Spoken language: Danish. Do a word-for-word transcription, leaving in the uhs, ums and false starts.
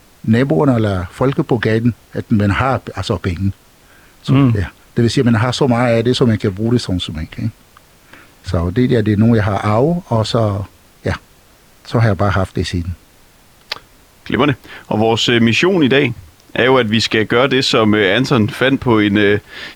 naboerne eller folket på gaden, at man har altså penge. Så, mm. ja. Det vil sige, at man har så meget af det, så man kan bruge det sådan, som man kan. Så det der, det er noget, jeg har arvet, og så, ja, så har jeg bare haft det siden. Glimrende. Og vores mission i dag er jo, at vi skal gøre det, som Anton fandt på en,